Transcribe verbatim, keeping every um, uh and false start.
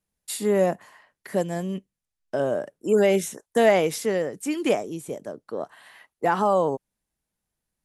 是可能，呃，因为是对，是经典一些的歌，然后